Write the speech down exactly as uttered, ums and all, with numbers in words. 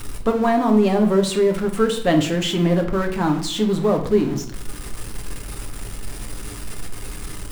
But when, on the anniversary of her first venture, she made up her accounts, she was well pleased.